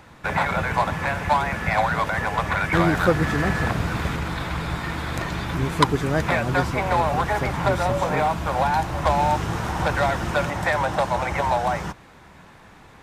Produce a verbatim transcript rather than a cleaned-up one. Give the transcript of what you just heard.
The two others on a ten five, and we're going to go back and look for the driver. You fuck with your neck on. You fuck with your neck on. Yeah, thirteen Noah, we're going to be set up when the officer last saw the driver. seventy Sam, myself, I'm going to give him a light.